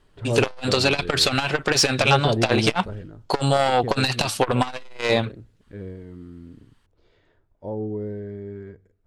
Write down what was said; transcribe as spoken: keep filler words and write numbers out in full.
Y creo que entonces las Bastante. personas representan la Nostálgico en nostalgia como con esta forma de... Ehm, og øh,